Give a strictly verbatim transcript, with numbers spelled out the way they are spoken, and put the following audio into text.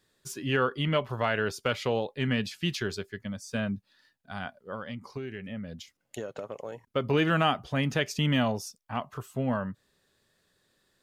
your email provider special image features if you're going to send uh, or include an image. Yeah, definitely. But believe it or not, plain text emails outperform